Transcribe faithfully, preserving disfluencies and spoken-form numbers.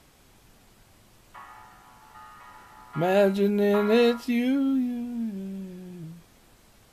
Imagining it's you, you.